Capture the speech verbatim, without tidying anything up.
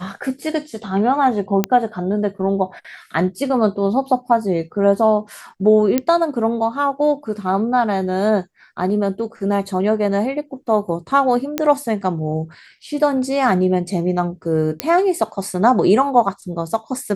아, 그치, 그치. 당연하지. 거기까지 갔는데 그런 거 안 찍으면 또 섭섭하지. 그래서 뭐 일단은 그런 거 하고 그 다음날에는 아니면 또 그날 저녁에는 헬리콥터 그거 타고 힘들었으니까 뭐 쉬던지 아니면 재미난 그 태양의 서커스나 뭐 이런 거 같은 거 서커스